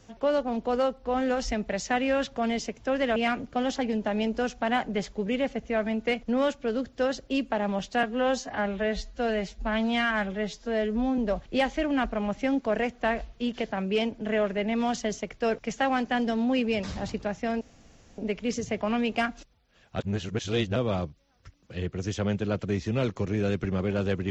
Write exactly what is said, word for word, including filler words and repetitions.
codo con codo con los empresarios, con el sector de la guía, con los ayuntamientos para descubrir efectivamente nuevos productos y para mostrarlos al resto de España, al resto del mundo y hacer una promoción correcta y que también reordenemos el sector que está aguantando muy bien la situación de crisis económica. A meses daba eh, precisamente la tradicional corrida de primavera de